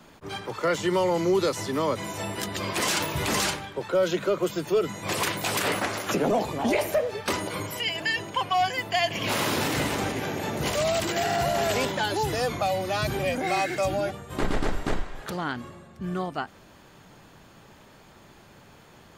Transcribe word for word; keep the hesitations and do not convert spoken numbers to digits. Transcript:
Pokaži malo muda, sinovac. Pokaži kako se tvrdi. Si ga rokla? Jesam! Sine, pomozi tetke. Sita štepa u nakred, zlato moj. Klan Nova.